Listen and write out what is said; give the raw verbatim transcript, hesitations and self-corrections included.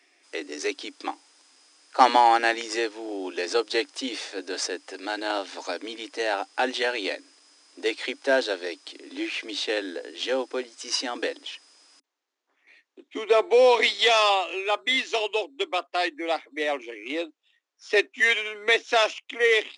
et des équipements. Comment analysez-vous les objectifs de cette manœuvre militaire algérienne? Décryptage avec Luc Michel, géopoliticien belge. Tout d'abord, il y a la mise en ordre de bataille de l'armée algérienne. C'est un message clair